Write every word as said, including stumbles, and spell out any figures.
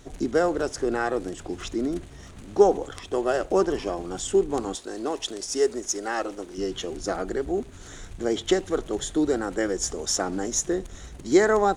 i Beogradskoj narodnoj skupštini govor što ga je održao na sudbonosnoj noćnoj sjednici Narodnog vijeća u Zagrebu dvadeset četvrtog studena devetsto osamnaeste. vjerovatno